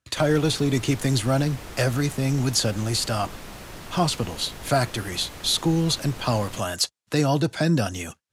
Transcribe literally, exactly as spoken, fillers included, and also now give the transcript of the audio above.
tirelessly to keep things running, everything would suddenly stop. Hospitals, factories, schools, and power plants, they all depend on you.